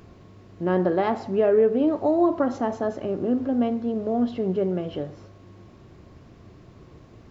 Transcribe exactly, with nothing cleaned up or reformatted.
Nonetheless, we are reviewing all our processes and implementing more stringent measures